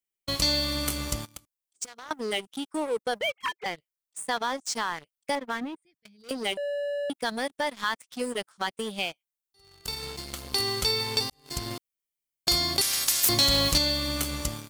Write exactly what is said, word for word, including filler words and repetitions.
जवाब, लड़की को ऊपर बैठाकर। सवाल चार, करवाने से पहले लड़की कमर पर हाथ क्यों रखवाती है?